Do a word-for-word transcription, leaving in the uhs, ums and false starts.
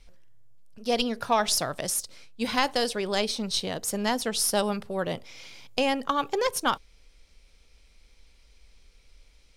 getting your car serviced. You had those relationships, and those are so important. And um, and that's not